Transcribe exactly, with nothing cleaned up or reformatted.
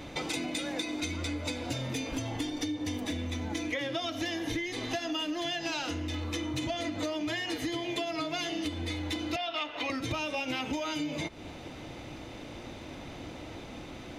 Quedó sin cinta Manuela por comerse un bolobán. Todos culpaban a Juan.